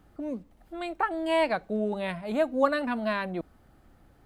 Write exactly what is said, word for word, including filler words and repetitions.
ไม่ตั้งแง่กับกูไงไอ้เหี้ยกูนั่งทำงานอยู่